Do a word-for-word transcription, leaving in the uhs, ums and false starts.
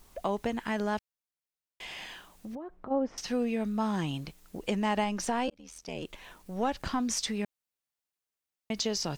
open, I love it. What goes through your mind in that anxiety state? What comes to your images or